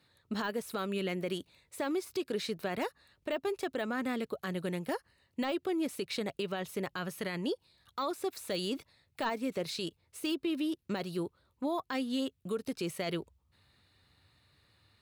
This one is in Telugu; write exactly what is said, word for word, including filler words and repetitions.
భాగస్వామ్యులందరి సమిష్టి కృషి ద్వారా ప్రపంచ ప్రమాణాలకు అనుగుణంగా నైపుణ్య శిక్షణ ఇవ్వాల్సిన అవసరాన్ని ఔసఫ్ సయీద్, కార్యదర్శి, సిపివి మరియు ఓఐఏ గుర్తు చేశారు.